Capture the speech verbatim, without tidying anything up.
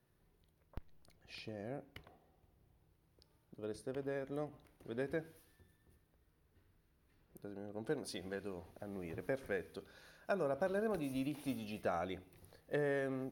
share, dovreste vederlo, vedete? Mi conferma? Sì, vedo annuire, perfetto. Allora, parleremo di diritti digitali. Eh,